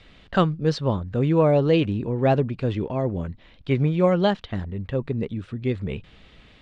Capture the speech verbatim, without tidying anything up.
Come, Miss Vaughn, though you are a lady, or rather because you are one, give me your left hand in token that you forgive me."